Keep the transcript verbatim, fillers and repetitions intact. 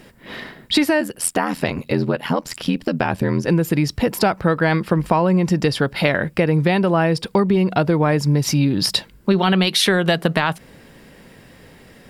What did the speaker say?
She says staffing is what helps keep the bathrooms in the city's Pit Stop program from falling into disrepair, getting vandalized, or being otherwise misused. We want to make sure that the bath